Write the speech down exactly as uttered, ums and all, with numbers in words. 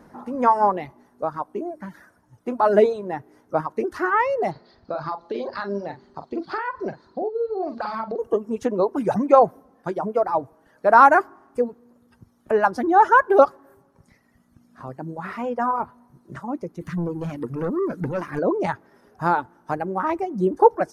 tiếng Nho nè, rồi học tiếng tiếng Bali nè, rồi học tiếng Thái nè, rồi học tiếng Anh nè, học tiếng Pháp nè, đa bốn từ sinh ngữ phải dọn vô, phải dọn vô đầu. Cái đó đó, cái làm sao nhớ hết được. Hồi năm ngoái đó, nói cho chị Thăng đi nghe, đừng lớn, đừng là lớn nha. À, hồi năm ngoái cái Diễm Phúc là